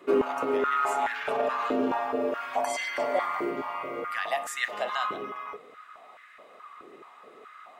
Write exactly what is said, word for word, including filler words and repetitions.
Galaxia Escaldana.